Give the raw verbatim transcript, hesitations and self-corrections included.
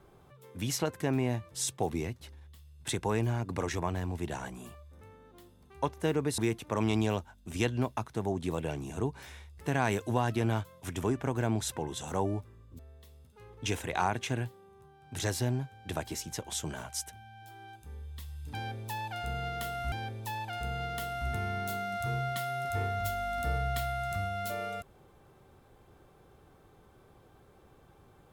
Výsledkem je zpověď, připojená k brožovanému vydání. Od té doby zpověď proměnil v jednoaktovou divadelní hru, která je uváděna v dvojprogramu spolu s hrou Jeffrey Archer, březen dva tisíce osmnáct.